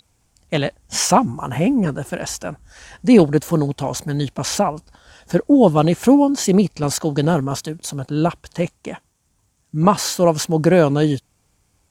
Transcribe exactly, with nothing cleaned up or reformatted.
Eller sammanhängande förresten. Det ordet får nog tas med en nypa salt. För ovanifrån ser Mittlandsskogen närmast ut som ett lapptäcke. Massor av små gröna ytor